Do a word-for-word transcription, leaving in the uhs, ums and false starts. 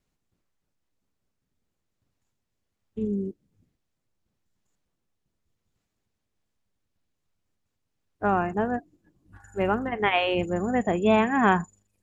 Ừm. Rồi nói về về vấn đề này, về vấn đề thời gian á hả?